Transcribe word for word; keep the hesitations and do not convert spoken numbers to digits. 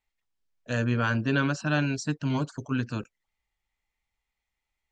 آه، بيبقى عندنا مثلا ست مواد في كل ترم.